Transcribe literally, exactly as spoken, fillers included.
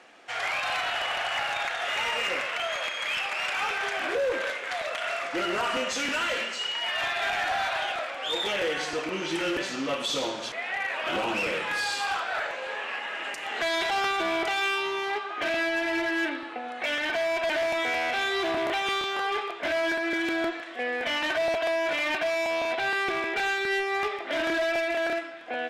Good rocking tonight. Okay, it's the bluesy lyrics and love songs. Long ways.